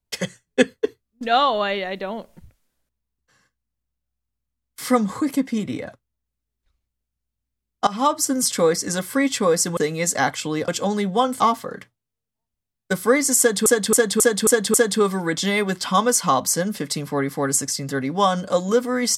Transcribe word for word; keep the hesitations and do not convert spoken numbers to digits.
No, I, I don't. From Wikipedia. A Hobson's choice is a free choice in which thing is actually which only one offered. The phrase is said to said to said to said to said to said to have originated with Thomas Hobson, fifteen forty-four to sixteen thirty-one, a livery